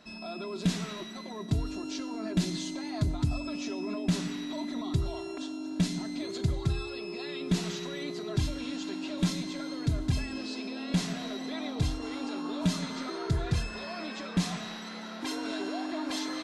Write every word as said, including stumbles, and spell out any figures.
Uh, there was even a couple reports where children had been stabbed by other children over Pokemon cards. Our kids are going out in gangs on the streets, and they're so used to killing each other in their fantasy games and on their video screens and blowing each other away and blowing each other up. So when they walk on the street,